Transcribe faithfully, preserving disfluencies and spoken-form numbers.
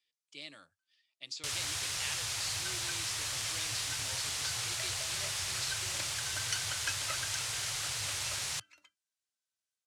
dinner. And so again, you can add it to smoothies, different drinks. You can also just take it in a teaspoon.